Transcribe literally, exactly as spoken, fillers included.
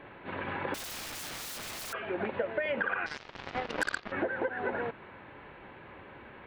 You meet your friend.